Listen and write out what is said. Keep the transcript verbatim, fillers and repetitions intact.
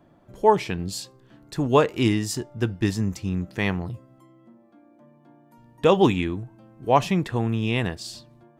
portions to what is the Byzantine family. W. Washingtonianus.